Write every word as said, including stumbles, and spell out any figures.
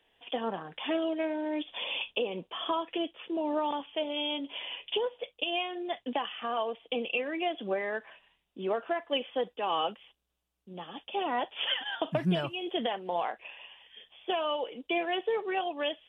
out on counters, in pockets more often, just in the house, in areas where you are correctly said dogs, not cats, are no. getting into them more. So there is a real risk